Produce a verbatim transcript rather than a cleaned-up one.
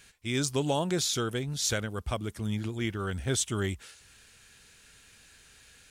He is the longest-serving Senate Republican leader in history.